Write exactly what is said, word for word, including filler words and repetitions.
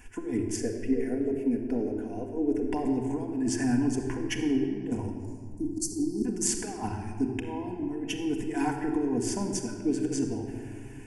"Afraid," said Pierre, looking at Dólokhov, who with a bottle of rum in his hand was approaching the window. The sky, the dawn merging with the afterglow of sunset, was visible.